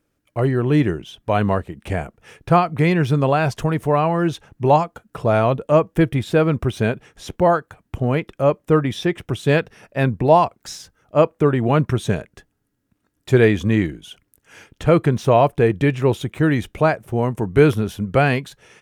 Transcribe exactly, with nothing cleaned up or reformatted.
are your leaders by market cap. Top gainers in the last twenty-four hours, Block Cloud up fifty-seven percent, Spark Point up thirty-six percent, and Blocks up thirty-one percent. Today's news. TokenSoft, a digital securities platform for business and banks,